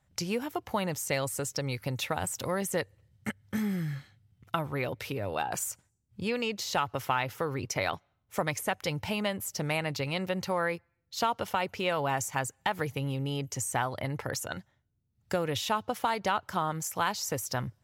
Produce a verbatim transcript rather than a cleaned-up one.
Do you have a point of sale system you can trust, or is it a real P O S? You need Shopify for retail. From accepting payments to managing inventory, Shopify P O S has everything you need to sell in person. Go to shopify.com slash system